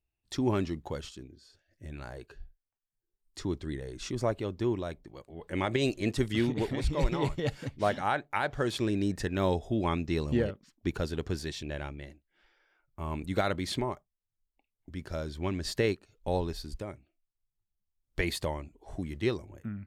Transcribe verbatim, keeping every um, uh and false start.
two hundred questions in like two or three days. She was like, yo, dude, like, am I being interviewed? What, what's going on? Yeah. Like, I, I personally need to know who I'm dealing yeah. with because of the position that I'm in. Um, you got to be smart because one mistake, all this is done based on who you're dealing with. Mm.